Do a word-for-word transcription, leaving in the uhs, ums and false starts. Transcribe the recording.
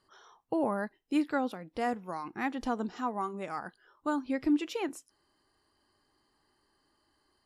Or, these girls are dead wrong. I have to tell them how wrong they are. Well, here comes your chance.